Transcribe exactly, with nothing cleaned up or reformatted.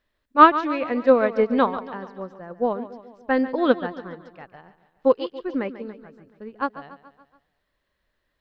Marjorie and Dora did not, as was their wont, spend all of their time together, for each was making a present for the other.